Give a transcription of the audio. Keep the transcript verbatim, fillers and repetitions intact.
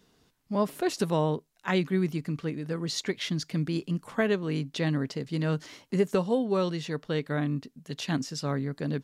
Well, first of all, I agree with you completely. The restrictions can be incredibly generative. You know, if the whole world is your playground, the chances are you're going to